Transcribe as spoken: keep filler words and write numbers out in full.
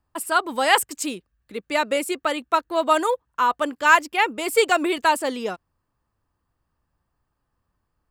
सब वयस्क छी! कृपया बेसी परिपक्व बनू आ अपन काजकेँ बेसी गम्भीरतासँ लिअ।